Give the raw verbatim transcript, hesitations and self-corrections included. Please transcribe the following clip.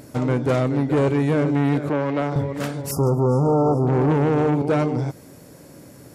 همه دم گریه میکنن صبح و غروب دم